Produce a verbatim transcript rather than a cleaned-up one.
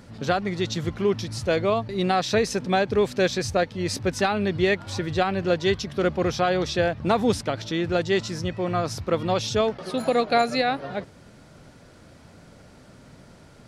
Żadnych dzieci wykluczyć z tego i na sześćset metrów też jest taki specjalny bieg przewidziany dla dzieci, które poruszają się na wózkach, czyli dla dzieci z niepełnosprawnością. Super okazja.